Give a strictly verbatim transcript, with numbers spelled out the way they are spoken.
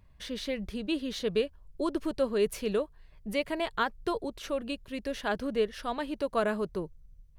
শেষের ঢিবি হিসেবে উদ্ভূত হয়েছিল, যেখানে আত্ম উৎসর্গীকৃত সাধুদের সমাহিত করা হত।